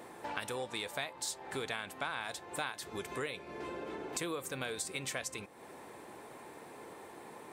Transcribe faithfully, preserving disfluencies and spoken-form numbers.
and all the effects, good and bad, that would bring. Two of the most interesting